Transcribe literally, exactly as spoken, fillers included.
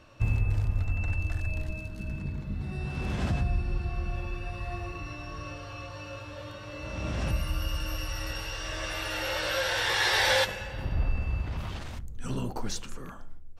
Hello, Christopher.